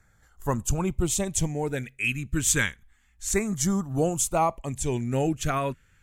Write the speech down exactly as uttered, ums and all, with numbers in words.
from twenty percent to more than eighty percent. Saint Jude won't stop until no child